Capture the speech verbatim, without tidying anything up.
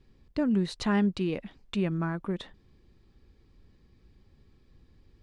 Don't lose time, dear, dear Margaret.